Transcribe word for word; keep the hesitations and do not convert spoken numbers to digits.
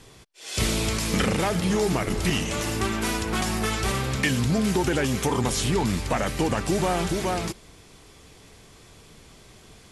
Radio Martí. El mundo de la información para toda Cuba, Cuba.